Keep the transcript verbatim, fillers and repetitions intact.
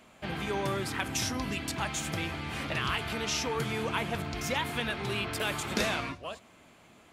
of yours have truly touched me, and I can assure you I have definitely touched them. What?